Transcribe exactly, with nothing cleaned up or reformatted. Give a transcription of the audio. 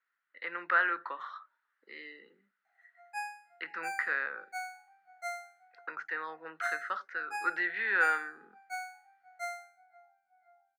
et non pas le corps. Et, et donc, euh, donc c'était une rencontre très forte. Au début, euh,